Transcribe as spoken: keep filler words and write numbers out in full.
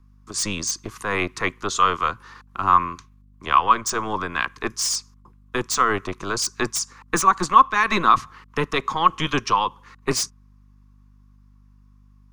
overseas if they take this over. Um, yeah, I won't say more than that. It's it's so ridiculous. It's it's like it's not bad enough that they can't do the job. It's